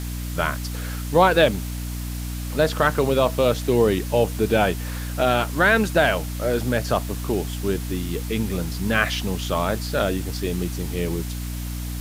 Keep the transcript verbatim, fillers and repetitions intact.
that. Right then, let's crack on with our first story of the day. Uh, Ramsdale has met up, of course, with the England's national sides. Uh, you can see a meeting here with